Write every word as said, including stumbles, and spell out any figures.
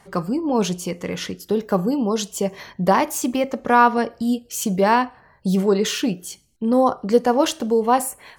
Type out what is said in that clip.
Только вы можете это решить, только вы можете дать себе это право и себя его лишить. Но для того, чтобы у вас